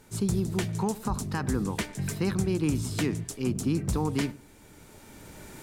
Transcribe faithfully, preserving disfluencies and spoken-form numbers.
Asseyez-vous confortablement, fermez les yeux et détendez-vous.